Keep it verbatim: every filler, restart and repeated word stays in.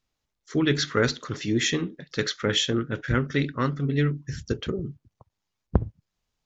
Fully expressed confusion at the expression apparently unfamiliar with the term.